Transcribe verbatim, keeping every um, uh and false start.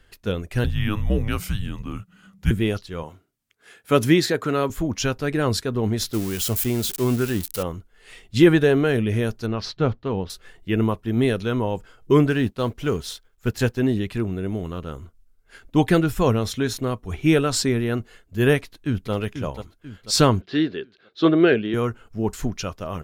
Den kan ge en många fiender, det vet jag. För att vi ska kunna fortsätta granska de historier som finns under ytan ger vi dig möjligheten att stötta oss genom att bli medlem av Under ytan plus för trettionio kronor i månaden. Då kan du förhandslyssna på hela serien direkt utan reklam, utan, utan. Samtidigt som det möjliggör vårt fortsatta arbete.